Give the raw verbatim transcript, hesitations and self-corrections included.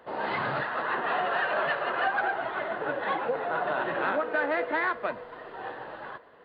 What the heck happened?